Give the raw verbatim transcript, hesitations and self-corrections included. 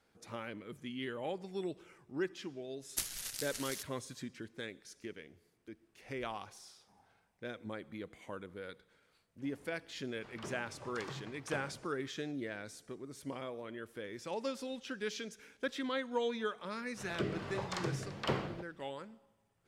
time of the year, all the little rituals that might constitute your Thanksgiving, the chaos that might be a part of it, the affectionate exasperation. Exasperation, yes, but with a smile on your face. All those little traditions that you might roll your eyes at, but then you miss them and they're gone.